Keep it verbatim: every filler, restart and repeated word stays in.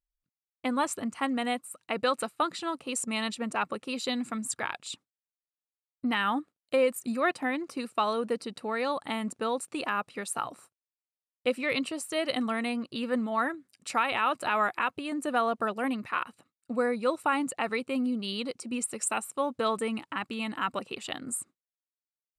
In less than ten minutes, I built a functional case management application from scratch. Now, it's your turn to follow the tutorial and build the app yourself. If you're interested in learning even more, try out our Appian Developer Learning Path, where you'll find everything you need to be successful building Appian applications.